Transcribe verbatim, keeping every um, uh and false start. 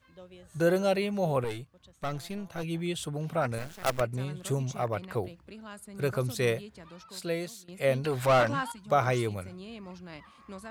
दोरोङारि महरै बांसिन थागिबि सुबुंफ्रानो आबादनि झुम आबादखौ रोखोमसे स्लैश एन्ड बार्न बाहायोमोन।